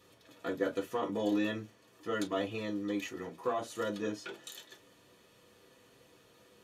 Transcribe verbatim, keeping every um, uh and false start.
I've got the front bolt in, threaded by hand, make sure we don't cross thread this.